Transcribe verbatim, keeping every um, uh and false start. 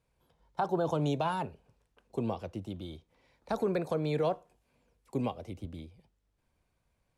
ถ้าคุณเป็นคนมีบ้านคุณเหมาะกับ ที ที บี ถ้าคุณเป็นคนมีรถคุณเหมาะกับ ที ที บี